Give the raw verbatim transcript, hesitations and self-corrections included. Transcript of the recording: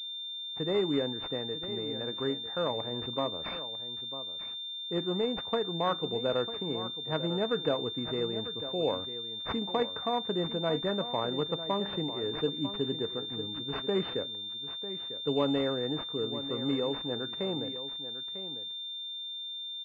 Today we understand it to mean that a great peril hangs above us. It remains quite remarkable that our team, having never dealt with these aliens before, seemed quite confident in identifying what the function is of each of the different rooms of the spaceship. The one they are in is clearly for meals and entertainment.